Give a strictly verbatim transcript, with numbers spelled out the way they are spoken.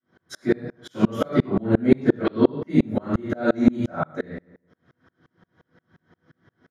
che sono stati comunemente prodotti in quantità limitate.